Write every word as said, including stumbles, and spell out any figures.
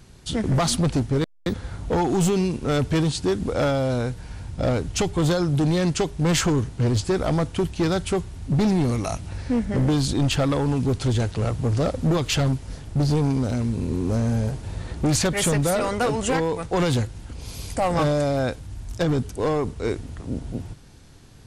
Basmati pirinç. O uzun e, pirinçtir. E, e, çok özel, dünyanın çok meşhur pirinçtir ama Türkiye'de çok bilmiyorlar. Hı hı. Biz inşallah onu götürecekler burada. Bu akşam bizim e, e, resepsiyonda, resepsiyonda olacak o, mı? Olacak. Tamam. E, evet. O, e,